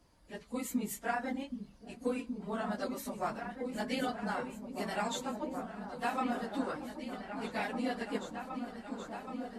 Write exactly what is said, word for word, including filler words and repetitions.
пред кои сме исправени и кои мораме да го совладаме. На денот на Генералштабот даваме ветување дека армијата ќе